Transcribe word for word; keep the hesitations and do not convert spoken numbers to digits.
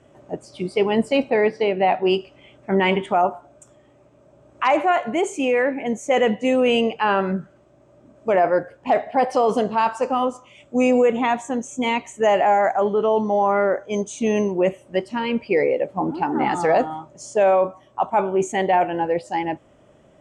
That's Tuesday, Wednesday, Thursday of that week from nine to twelve. I thought this year, instead of doing um, whatever, pretzels and popsicles, we would have some snacks that are a little more in tune with the time period of Hometown oh. Nazareth. So I'll probably send out another sign up.